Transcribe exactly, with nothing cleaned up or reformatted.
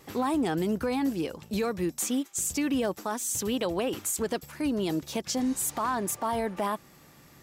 Langham in Grandview. Your boutique Studio Plus suite awaits with a premium kitchen, spa-inspired bath,